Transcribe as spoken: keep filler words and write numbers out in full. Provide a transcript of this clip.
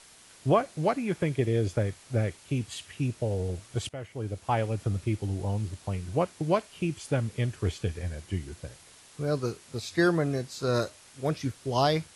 What what do you think it is that, that keeps people, especially the pilots and the people who own the plane, what what keeps them interested in it, do you think? Well, the, the steerman, it's uh, once you fly